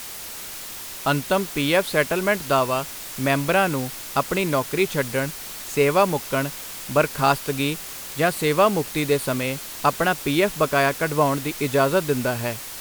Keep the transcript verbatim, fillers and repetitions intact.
ਅੰਤਮ P F settlement ਦਾਅਵਾ ਮੈਂਬਰਾਂ ਨੂੰ ਆਪਣੀ ਨੌਕਰੀ ਛੱਡਣ, ਸੇਵਾ ਮੁੱਕਣ, ਬਰਖ਼ਾਸਤਗੀ ਜਾਂ ਸੇਵਾਮੁਕਤੀ ਦੇ ਸਮੇਂ ਆਪਣਾ ਪੀ ਐੱਫ ਬਕਾਇਆ ਕਢਵਾਉਣ ਦੀ ਇਜਾਜ਼ਤ ਦਿੰਦਾ ਹੈ।